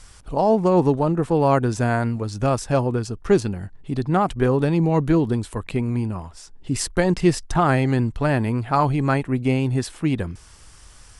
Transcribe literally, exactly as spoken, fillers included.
Although the wonderful artisan was thus held as a prisoner, he did not build any more buildings for King Minos. He spent his time in planning how he might regain his freedom.